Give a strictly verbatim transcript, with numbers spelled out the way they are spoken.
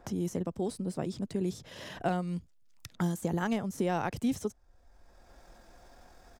die selber posten. Das war ich natürlich ähm, sehr lange und sehr aktiv.